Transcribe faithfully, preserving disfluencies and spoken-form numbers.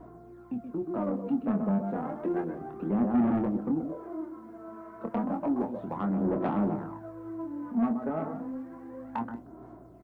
itu kalau kita baca dengan keyakinan yang penuh kepada Allah Subhanahu wa Ta'ala, maka akan